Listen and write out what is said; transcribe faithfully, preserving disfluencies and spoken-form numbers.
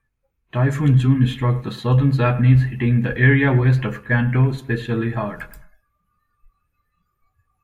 Typhoon June struck the southern Japanese, hitting the area west of Kanto especially hard.